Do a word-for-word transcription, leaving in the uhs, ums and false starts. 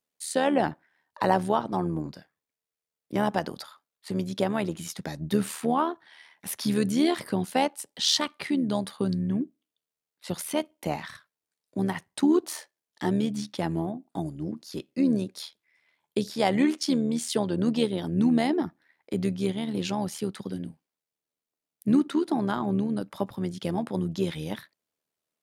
seul à l'avoir dans le monde. Il n'y en a pas d'autre. Ce médicament, il n'existe pas deux fois, ce qui veut dire qu'en fait, chacune d'entre nous, sur cette terre, on a toutes un médicament en nous qui est unique et qui a l'ultime mission de nous guérir nous-mêmes et de guérir les gens aussi autour de nous. Nous toutes, on a en nous notre propre médicament pour nous guérir